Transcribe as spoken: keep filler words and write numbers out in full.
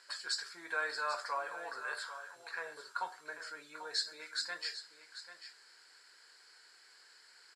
Just a few days after I ordered it, it came with a complimentary U S B extension.